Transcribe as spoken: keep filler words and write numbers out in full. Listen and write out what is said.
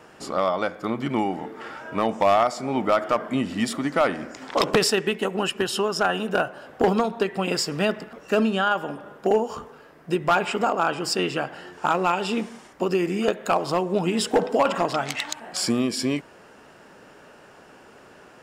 Alertando de novo, não passe no lugar que está em risco de cair. Eu percebi que algumas pessoas ainda, por não ter conhecimento, caminhavam por debaixo da laje, ou seja, a laje poderia causar algum risco ou pode causar risco. Sim, sim.